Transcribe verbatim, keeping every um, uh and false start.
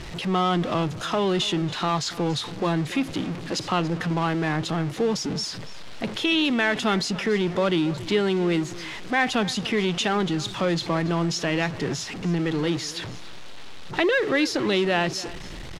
command of Coalition Task Force one fifty as part of the Combined Maritime Forces, a key maritime security body dealing with maritime security challenges posed by non-state actors in the Middle East. I note recently that